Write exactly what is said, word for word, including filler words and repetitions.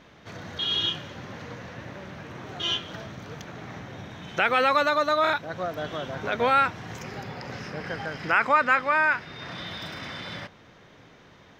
दाखवा दाखवा दाखवा दाखवा दाखवा दाखवा दाखवा दाखवा दाखवा